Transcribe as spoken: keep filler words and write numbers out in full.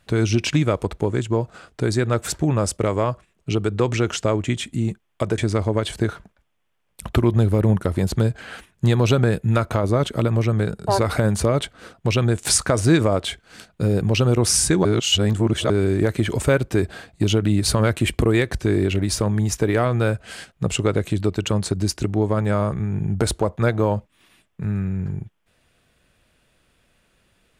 To jest życzliwa podpowiedź, bo to jest jednak wspólna sprawa, żeby dobrze kształcić i adekwatnie się zachować w tych trudnych warunkach, więc my nie możemy nakazać, ale możemy tak. zachęcać, możemy wskazywać, możemy rozsyłać jakieś oferty, jeżeli są jakieś projekty, jeżeli są ministerialne, na przykład jakieś dotyczące dystrybuowania bezpłatnego